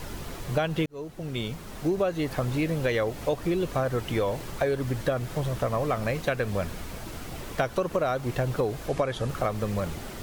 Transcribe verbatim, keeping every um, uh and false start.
गान्धीखौ फुंनि गु बाजि थामजि रिंगायाव अखिल भारतीय आयुर्बिज्ञान फसंथानाव लांनाय जादोंमोन। डाक्टरफोरा बिथांखौ अपारेसन खालामदोंमोन।